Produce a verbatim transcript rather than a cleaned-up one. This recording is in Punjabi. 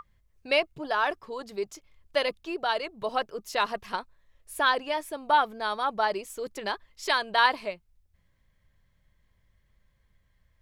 ਮੈਂ ਪੁਲਾੜ ਖੋਜ ਵਿੱਚ ਤਰੱਕੀ ਬਾਰੇ ਬਹੁਤ ਉਤਸ਼ਾਹਿਤ ਹਾਂ! ਸਾਰੀਆਂ ਸੰਭਾਵਨਾਵਾਂ ਬਾਰੇ ਸੋਚਣਾ ਸ਼ਾਨਦਾਰ ਹੈ।